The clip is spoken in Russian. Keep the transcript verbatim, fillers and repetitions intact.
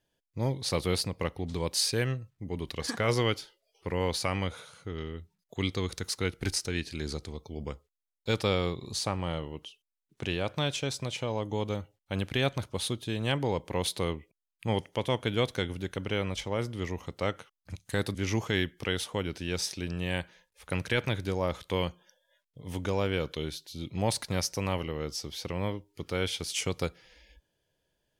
Ну, соответственно, про Клуб двадцать семь будут рассказывать, про самых э, культовых, так сказать, представителей из этого клуба. Это самая вот приятная часть начала года. А неприятных, по сути, и не было, просто... Ну вот поток идет, как в декабре началась движуха, так какая-то движуха и происходит, если не в конкретных делах, то в голове. То есть мозг не останавливается, все равно пытаешься сейчас что-то